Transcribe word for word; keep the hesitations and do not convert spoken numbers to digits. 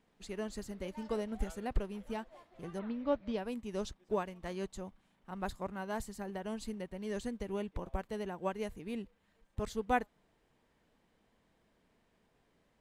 Pusieron sesenta y cinco denuncias en la provincia y el domingo, día veintidós, cuarenta y ocho. Ambas jornadas se saldaron sin detenidos en Teruel por parte de la Guardia Civil. Por su parte,